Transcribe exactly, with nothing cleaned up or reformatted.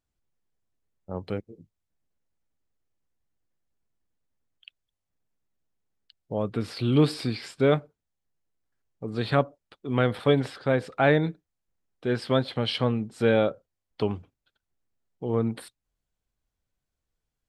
Aber boah, das Lustigste. Also ich habe in meinem Freundeskreis einen, der ist manchmal schon sehr dumm. Und